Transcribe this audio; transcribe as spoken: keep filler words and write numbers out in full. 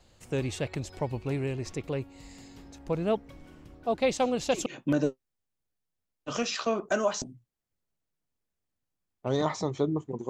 thirty seconds probably, realistically, to put it up. Okay, so I'm going to set up. ماذا غش أنا أحسن. أي أحسن فيلم في